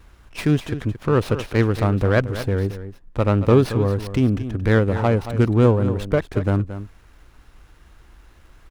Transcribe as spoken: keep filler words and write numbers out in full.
choose to confer such favors on their adversaries, but on those who are esteemed to bear the highest goodwill and respect to them,